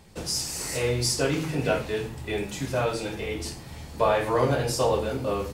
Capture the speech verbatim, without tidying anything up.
A study conducted in two thousand eight by Verona and Sullivan of